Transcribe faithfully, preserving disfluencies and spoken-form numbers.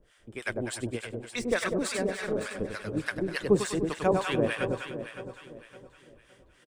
che da acustiche rischiano così anche il cosiddeto caos livello.